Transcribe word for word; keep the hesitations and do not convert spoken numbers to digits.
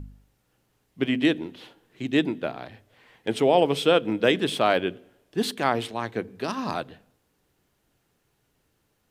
But he didn't. He didn't die. And so all of a sudden, they decided, this guy's like a god.